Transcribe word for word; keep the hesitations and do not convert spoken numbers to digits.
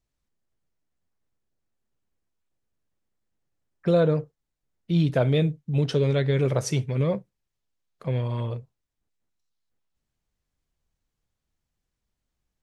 Claro. Y también mucho tendrá que ver el racismo, ¿no? Como